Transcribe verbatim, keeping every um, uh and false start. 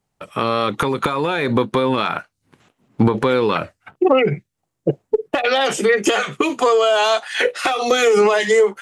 э, колокола и БПЛА. БПЛА. Нас летят БПЛА, а мы звоним